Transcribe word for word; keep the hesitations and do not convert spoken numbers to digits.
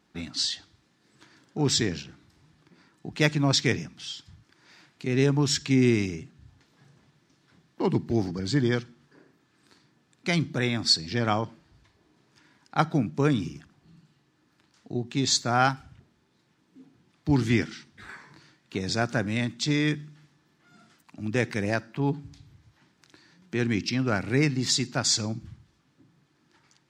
transparência. Ou seja, o que é que nós queremos? Queremos que todo o povo brasileiro, que a imprensa em geral, acompanhe o que está por vir, que é exatamente um decreto permitindo a relicitação